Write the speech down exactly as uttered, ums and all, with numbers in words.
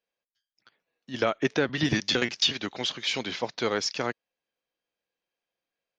Il a établi les directives de construction des forteresses caractéristiques.